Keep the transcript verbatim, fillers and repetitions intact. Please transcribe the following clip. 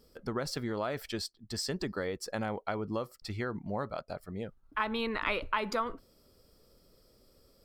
the rest of your life just disintegrates. And I, I would love to hear more about that from you. I mean, I, I don't